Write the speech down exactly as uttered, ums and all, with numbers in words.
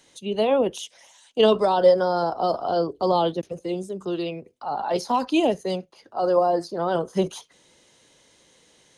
be there, which, you know, brought in a, a, a lot of different things, including uh, ice hockey. I think otherwise, you know, I don't think